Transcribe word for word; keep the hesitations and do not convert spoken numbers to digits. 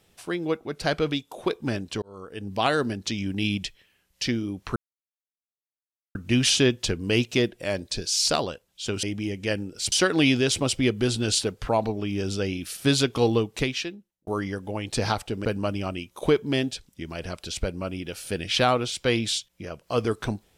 What what type of equipment or environment do you need to produce it, to make it, and to sell it? So maybe, again, certainly this must be a business that probably is a physical location where you're going to have to spend money on equipment. You might have to spend money to finish out a space. You have other components